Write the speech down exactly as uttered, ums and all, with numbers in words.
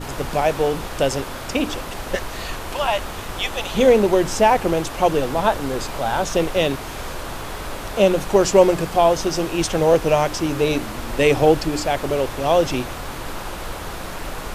The Bible doesn't teach it. But you've been hearing the word sacraments probably a lot in this class, and and and of course Roman Catholicism, Eastern Orthodoxy, they they hold to a sacramental theology.